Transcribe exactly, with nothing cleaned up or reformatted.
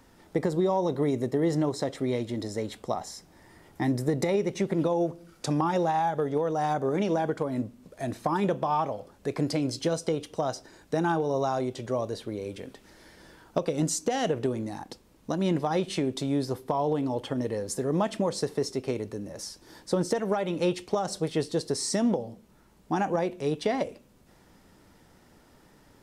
because we all agree that there is no such reagent as H plus. And the day that you can go to my lab or your lab or any laboratory and, and find a bottle that contains just H plus, then I will allow you to draw this reagent. Okay, instead of doing that, let me invite you to use the following alternatives that are much more sophisticated than this. So instead of writing H plus, which is just a symbol, why not write H A?